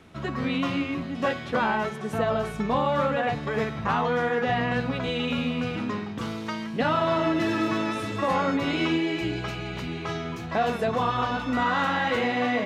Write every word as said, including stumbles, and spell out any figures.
The greed that tries to sell us more electric power than we need. No news for me, 'cause I want my